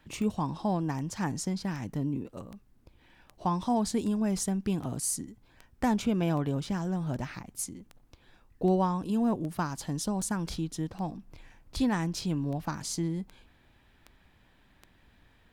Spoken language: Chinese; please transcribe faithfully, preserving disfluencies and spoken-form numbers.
屈皇后难产生下来的女儿。皇后是因为生病而死，但却没有留下任何的孩子。国王因为无法承受丧妻之痛，竟然请魔法师